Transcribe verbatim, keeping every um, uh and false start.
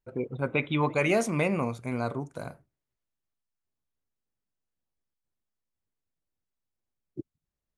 O sea, te equivocarías menos en la ruta.